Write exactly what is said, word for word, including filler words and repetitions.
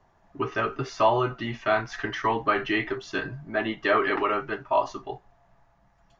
Without the solid defense controlled by Jacobson, many doubt it would have been possible.